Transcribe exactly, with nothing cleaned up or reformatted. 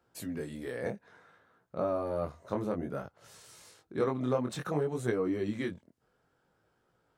있습니다, 이게. 아, 감사합니다. 여러분들도 한번 체크 한번 해보세요. 예, 이게